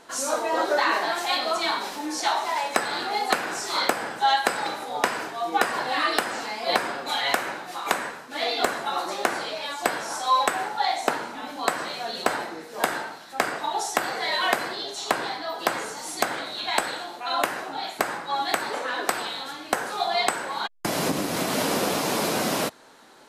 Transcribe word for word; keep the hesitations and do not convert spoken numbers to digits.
手工打的才有这样的功效，因为这个是呃我我画的压力锤过来好，没有毛巾随便会收，不会是全国最低的。同时在二零一七年的五月十四日，一带一路高峰会，我们的产品作为国。